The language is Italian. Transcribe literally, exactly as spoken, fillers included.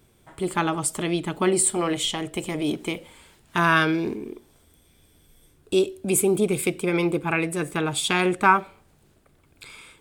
applica alla vostra vita, quali sono le scelte che avete, um, e vi sentite effettivamente paralizzati dalla scelta,